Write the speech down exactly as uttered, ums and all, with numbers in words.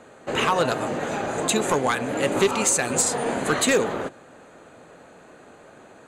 pallet of them, two for one, at fifty cents for two.